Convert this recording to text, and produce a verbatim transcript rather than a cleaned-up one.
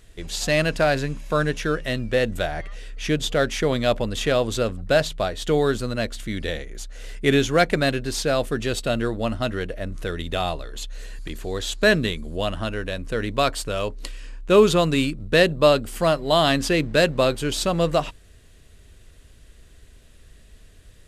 Sanitizing furniture and bed vac should start showing up on the shelves of Best Buy stores in the next few days. It is recommended to sell for just under one hundred thirty dollars. Before spending one hundred thirty bucks, though, those on the bed bug front line say bed bugs are some of the